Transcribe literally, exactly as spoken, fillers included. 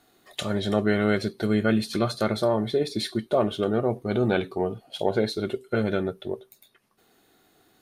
Taanis on abielueelsete või väliste laste arv sama mis Eestis, kuid taanlased on Euroopa ühed õnnelikumad, samas eestlased ühed õnnetumad.